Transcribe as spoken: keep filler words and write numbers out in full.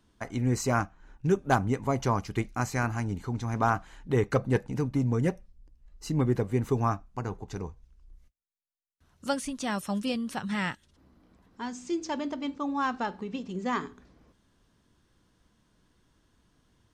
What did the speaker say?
tại Indonesia, nước đảm nhiệm vai trò Chủ tịch a sê an hai không hai ba để cập nhật những thông tin mới nhất. Xin mời biên tập viên Phương Hoa bắt đầu cuộc trao đổi. Vâng, xin chào phóng viên Phạm Hạ. À, xin chào biên tập viên Phương Hoa và quý vị thính giả.